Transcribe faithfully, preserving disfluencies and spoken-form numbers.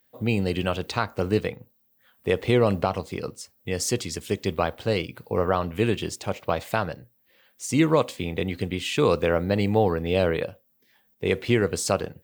mean they do not attack the living. They appear on battlefields, near cities afflicted by plague, or around villages touched by famine. See a rot fiend and you can be sure there are many more in the area. They appear of a sudden,